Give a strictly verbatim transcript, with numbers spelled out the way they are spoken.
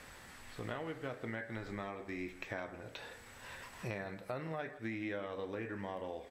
So now we've got the mechanism out of the cabinet, and unlike the, uh, the later model